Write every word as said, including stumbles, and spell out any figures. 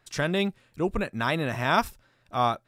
It's trending. It opened at nine and a half. Uh,